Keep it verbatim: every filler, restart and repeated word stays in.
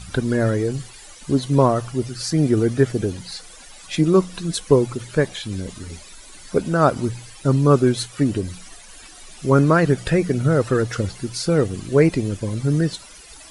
to Marian was marked with a singular diffidence. She looked and spoke affectionately, but not with a mother's freedom. One might have taken her for a trusted servant, waiting upon her mistress.